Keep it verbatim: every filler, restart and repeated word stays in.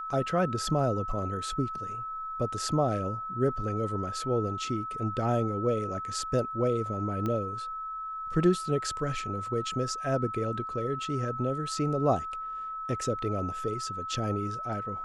I tried to smile upon her sweetly, but the smile, rippling over my swollen cheek and dying away like a spent wave on my nose, produced an expression of which Miss Abigail declared she had never seen the like, excepting on the face of a Chinese idol.